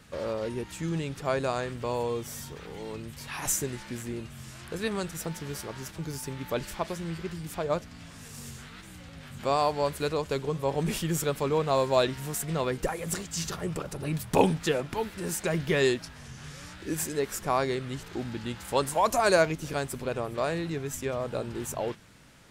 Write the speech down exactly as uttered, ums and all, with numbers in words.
äh, hier Tuning-Teile einbaust und hast du nicht gesehen. Das wäre mal interessant zu wissen, ob es das Punktesystem gibt, weil ich habe das nämlich richtig gefeiert. War aber uns leider auch der Grund, warum ich jedes Rennen verloren habe, weil ich wusste genau, wenn ich da jetzt richtig reinbretter, dann gibt es Punkte. Punkte ist gleich Geld. Ist in X K-Game nicht unbedingt von Vorteil, da richtig reinzubrettern, weil ihr wisst ja, dann ist Out